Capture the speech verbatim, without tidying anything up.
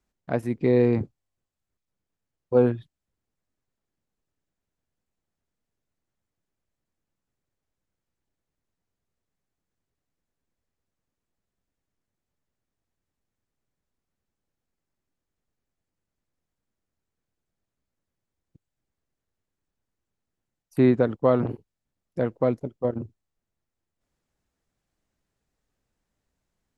Así que, pues, sí, tal cual, tal cual, tal cual.